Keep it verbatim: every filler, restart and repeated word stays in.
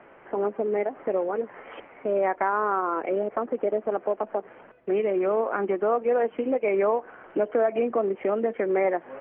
Son enfermeras, pero bueno, eh, acá ellas están, si quiere se la puedo pasar. Mire, yo ante todo quiero decirle que yo no estoy aquí en condición de enfermera.